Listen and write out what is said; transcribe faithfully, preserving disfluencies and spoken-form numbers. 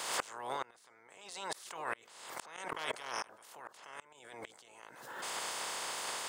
role in this amazing story planned by God before time even began.